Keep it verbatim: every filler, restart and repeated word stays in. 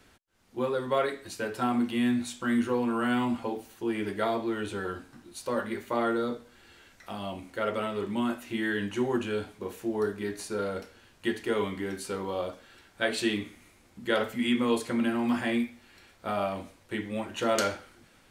Well, everybody, it's that time again. Spring's rolling around. Hopefully the gobblers are starting to get fired up. Um, got about another month here in Georgia before it gets uh, gets going good. So uh, actually got a few emails coming in on the haint. Uh, people want to try to